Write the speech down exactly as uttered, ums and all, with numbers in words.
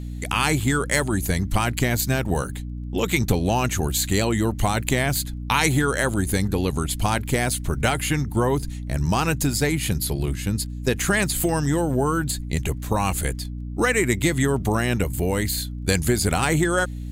I Hear Everything Podcast Network. Looking to launch or scale your podcast? I Hear Everything delivers podcast production, growth, and monetization solutions that transform your words into profit. Ready to give your brand a voice? Then visit I Hear Everything.